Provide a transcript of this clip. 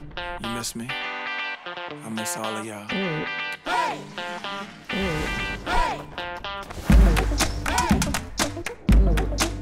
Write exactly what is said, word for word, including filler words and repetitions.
You miss me? I miss all of y'all. Mm. Hey! Mm. Hey!